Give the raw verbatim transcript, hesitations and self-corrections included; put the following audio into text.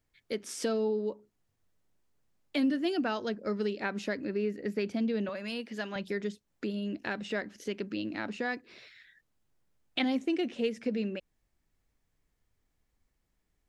it's so... And the thing about like overly abstract movies is they tend to annoy me because I'm like, you're just being abstract for the sake of being abstract. And I think a case could be made